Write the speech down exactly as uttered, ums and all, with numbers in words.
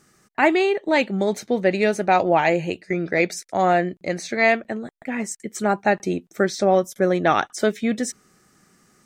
I made like multiple videos about why I hate green grapes on Instagram, and like, guys, it's not that deep. First of all, it's really not. So if you just